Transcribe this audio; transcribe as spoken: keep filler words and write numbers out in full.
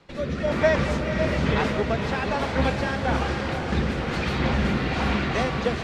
At kumatsada ng kumatsada. Then just